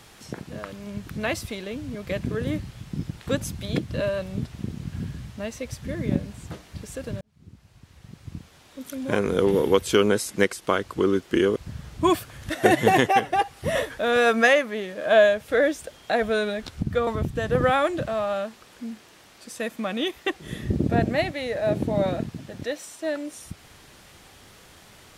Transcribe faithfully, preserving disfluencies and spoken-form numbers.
a nice feeling. You get really good speed and nice experience to sit in it. And uh, what's your next next bike? Will it be? Oof. uh, maybe. Uh, first, I will go with that around uh, to save money. But maybe uh, for the distance,